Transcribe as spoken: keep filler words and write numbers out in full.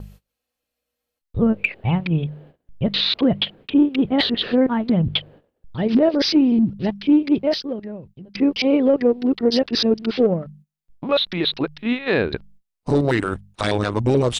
Look, Annie. It's split. T V S is her ident. I've never seen that T V S logo in the two K logo bloopers episode before. Must be a split T V S. Oh waiter, I'll have a bowl of